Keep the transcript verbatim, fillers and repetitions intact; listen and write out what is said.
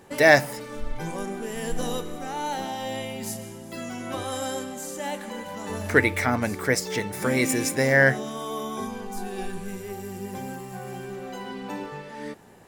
Death. Pretty common Christian phrases there.